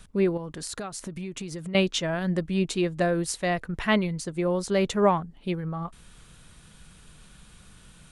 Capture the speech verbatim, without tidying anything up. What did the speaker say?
We will discuss the beauties of nature and the beauty of those fair companions of yours later on, he remarked.